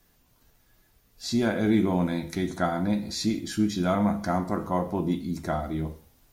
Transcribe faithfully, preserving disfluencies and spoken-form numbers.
Sia Erigone che il cane si suicidarono accanto al corpo di Icario.